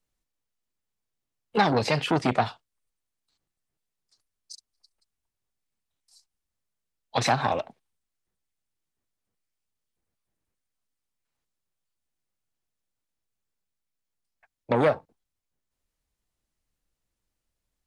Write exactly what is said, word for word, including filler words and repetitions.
那我先出题吧，我想好了。没有。